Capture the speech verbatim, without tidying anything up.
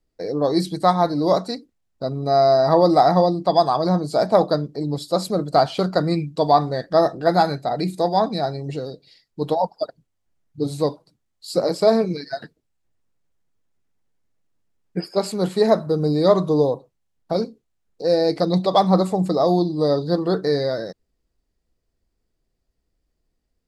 الرئيس بتاعها دلوقتي كان آه، هو اللي هو اللي طبعا عملها من ساعتها، وكان المستثمر بتاع الشركة مين طبعا غ- غني عن التعريف طبعا، يعني مش متوقع. بالظبط. س- ساهم يعني، استثمر فيها بمليار دولار. هل آه، كانوا طبعا هدفهم في الأول آه، غير